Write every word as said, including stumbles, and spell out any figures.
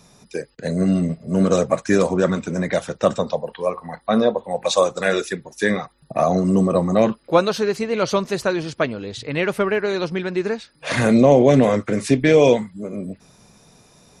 En un número de partidos obviamente tiene que afectar tanto a Portugal como a España, porque hemos pasado de tener el cien por ciento a, a un número menor. ¿Cuándo se deciden los once estadios españoles? ¿Enero, febrero de dos mil veintitrés? No, bueno, en principio